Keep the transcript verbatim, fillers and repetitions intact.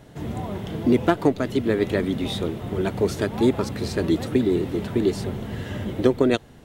n'est pas compatible avec la vie du sol. On l'a constaté parce que ça détruit les, détruit les sols. Donc on est